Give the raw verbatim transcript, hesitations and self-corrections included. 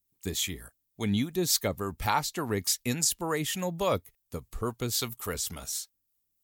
this year when you discover Pastor Rick's inspirational book, The Purpose of Christmas.